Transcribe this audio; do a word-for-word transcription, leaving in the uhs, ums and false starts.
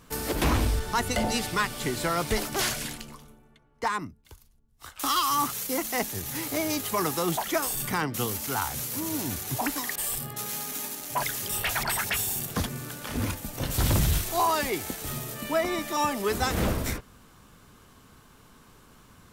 I think these matches are a bit damp. Ah, yes. It's one of those joke candles, lad. Mm. Oi! Where are you going with that?